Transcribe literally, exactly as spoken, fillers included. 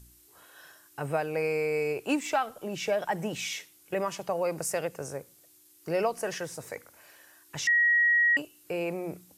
אבל uh, אי אפשר להישאר אדיש למה שאתה רואה בסרט הזה, ללא צל של ספק. הש... Um,